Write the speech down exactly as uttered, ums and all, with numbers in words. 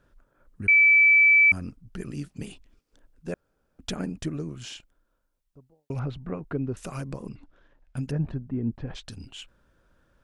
Believe me, there's no time to lose. The ball has broken the thigh bone and entered the intestines.